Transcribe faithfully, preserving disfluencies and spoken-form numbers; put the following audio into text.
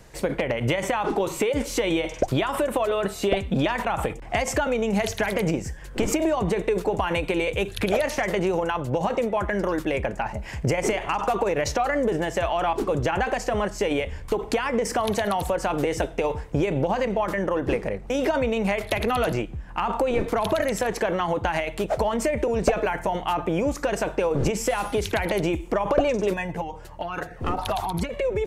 Expected है, जैसे आपको सेल्स चाहिए या फिर फॉलोअर्स चाहिए या ट्रैफिक। एस का मीनिंग है स्ट्रैटेजीज। किसी भी ऑब्जेक्टिव को पाने के लिए एक क्लियर स्ट्रैटेजी होना बहुत इंपॉर्टेंट रोल प्ले करता है। जैसे आपका कोई रेस्टोरेंट बिजनेस है और आपको ज्यादा कस्टमर्स चाहिए, तो क्या डिस्काउंट्स एंड ऑफर्स आप दे सकते हो, ये बहुत इंपॉर्टेंट रोल प्ले करे। टी का मीनिंग है टेक्नोलॉजी। आपको ये प्रॉपर रिसर्च करना होता है कि कौन से टूल्स या प्लेटफॉर्म आप यूज कर सकते हो जिससे आपकी स्ट्रैटेजी प्रॉपरली इंप्लीमेंट हो और आपका ऑब्जेक्टिव भी